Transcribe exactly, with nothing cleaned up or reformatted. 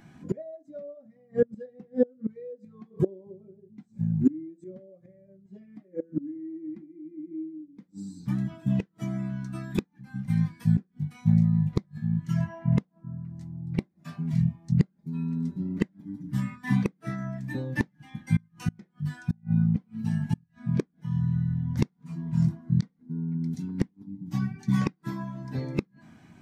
Raise your hands and raise your voice. Raise your hands and